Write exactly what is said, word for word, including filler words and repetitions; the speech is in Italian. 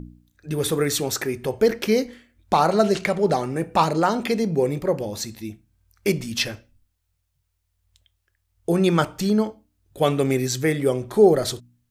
di questo brevissimo scritto, perché parla del Capodanno e parla anche dei buoni propositi. E dice: ogni mattino, quando mi risveglio ancora sotto